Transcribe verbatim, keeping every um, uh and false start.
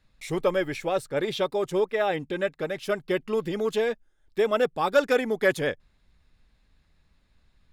શું તમે વિશ્વાસ કરી શકો છો કે આ ઇન્ટરનેટ કનેક્શન કેટલું ધીમું છે? તે મને પાગલ કરી મૂકે છે!